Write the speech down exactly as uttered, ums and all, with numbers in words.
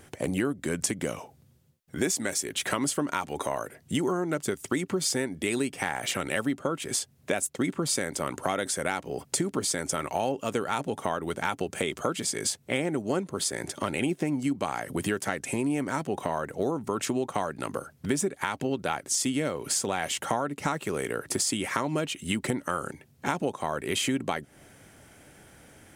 and you're good to go. This message comes from Apple Card. You earn up to three percent daily cash on every purchase. That's three percent on products at Apple, two percent on all other Apple Card with Apple Pay purchases, and one percent on anything you buy with your titanium Apple Card or virtual card number. Visit apple.co slash card calculator to see how much you can earn. Apple Card issued by